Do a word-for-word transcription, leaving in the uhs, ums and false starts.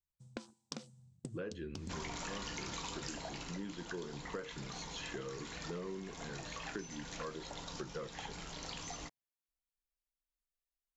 Legends in Texas produces musical impressionist shows known as Tribute Artist Productions.